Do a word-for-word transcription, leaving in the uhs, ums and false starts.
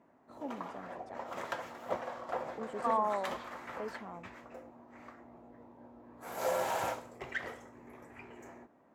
后面这样子讲，我觉得这是非常。